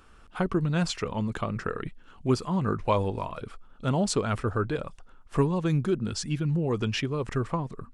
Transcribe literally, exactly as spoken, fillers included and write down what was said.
Hypermnestra, on the contrary, was honored while alive, and also after her death, for loving goodness even more than she loved her father.